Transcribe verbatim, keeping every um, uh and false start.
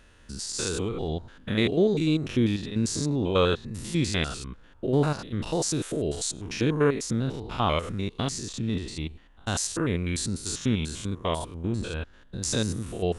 So, may all be included in single word enthusiasm, or that impulsive force which liberates mental power from the isis timidity, as spring loosens the strings from the grasp of winter, and sends them forth